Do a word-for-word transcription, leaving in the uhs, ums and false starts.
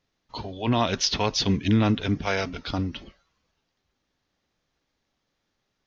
Corona als Tor zum Inland Empire bekannt.